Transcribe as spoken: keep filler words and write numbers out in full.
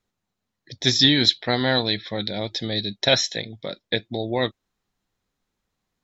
It is used primarily for the automated testing, but it will work.